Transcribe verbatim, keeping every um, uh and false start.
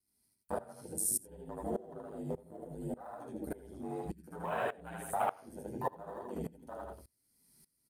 Засідання Верховної Ради України відкриває найстарший за віком народний депутат